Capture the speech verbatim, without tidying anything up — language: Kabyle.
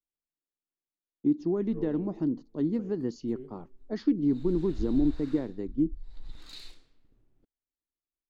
Yettwali-d ar Muḥend Ṭṭeyyeb ad as-yeqqar: Acu i d-yewwin bu tzammumt-agi ar dagi?